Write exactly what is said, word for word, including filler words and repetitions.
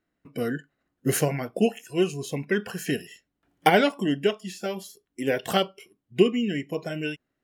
sample, le format court qui creuse vos samples préférés. Alors que le Dirty South et la trap dominent le hip-hop américain,